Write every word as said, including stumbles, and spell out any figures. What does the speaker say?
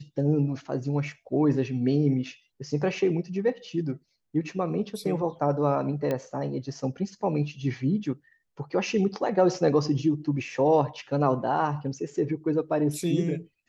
editando, fazia umas coisas, memes. Eu sempre achei muito divertido. E ultimamente eu Sim. tenho voltado a me interessar em edição, principalmente de vídeo, porque eu achei muito legal esse negócio de YouTube Short, Canal Dark, eu não sei se você viu coisa parecida. Sim.